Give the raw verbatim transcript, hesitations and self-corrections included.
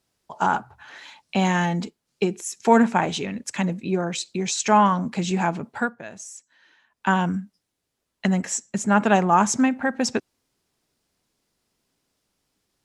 up, and it's fortifies you, and it's kind of you're you're strong because you have a purpose. Um, and then it's not that I lost my purpose, but